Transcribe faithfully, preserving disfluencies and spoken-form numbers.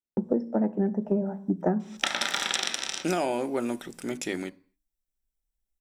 Pues para que no te quede bajita. No, igual no creo que me quede muy